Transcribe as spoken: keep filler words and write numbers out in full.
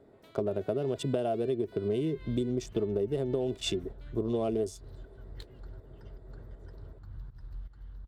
dakikalara kadar maçı berabere götürmeyi bilmiş durumdaydı. Hem de on kişiydi. Bruno Alves